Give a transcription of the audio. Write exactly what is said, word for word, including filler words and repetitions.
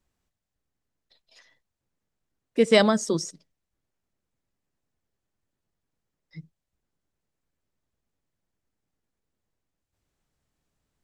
que se llama Susi.